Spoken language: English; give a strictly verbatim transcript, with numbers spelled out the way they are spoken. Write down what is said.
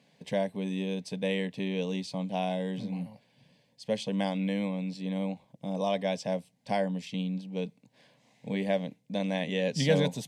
the track with you. It's a day or two at least on tires, and wow. especially mounting new ones. You know, uh, a lot of guys have tire machines, but we haven't done that yet. You so. guys got the